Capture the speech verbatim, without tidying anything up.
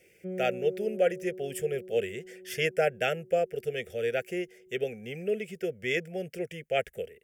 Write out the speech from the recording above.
তার নতুন বাড়িতে পৌঁছনোর পরে সে তার ডান পা প্রথমে ঘরে রাখে এবং নিম্নলিখিত বেদ মন্ত্রটি পাঠ করে।